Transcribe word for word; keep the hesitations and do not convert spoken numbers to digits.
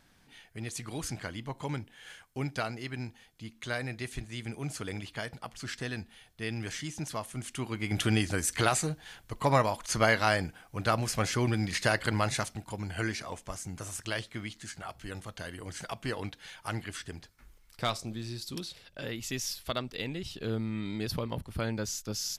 Wenn jetzt die großen Kaliber kommen und dann eben die kleinen defensiven Unzulänglichkeiten abzustellen, denn wir schießen zwar fünf Tore gegen Tunesien, das ist klasse, bekommen aber auch zwei rein. Und da muss man schon, wenn die stärkeren Mannschaften kommen, höllisch aufpassen, dass das Gleichgewicht zwischen Abwehr und Verteidigung, zwischen Abwehr und Angriff stimmt. Carsten, wie siehst du es? Äh, ich sehe es verdammt ähnlich. Ähm, mir ist vor allem aufgefallen, dass, dass